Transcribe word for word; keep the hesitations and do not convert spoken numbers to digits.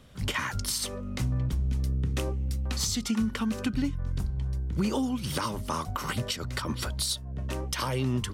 Cats. Sitting comfortably? We all love our creature comforts. Time to